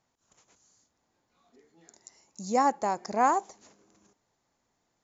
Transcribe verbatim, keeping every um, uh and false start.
я так рад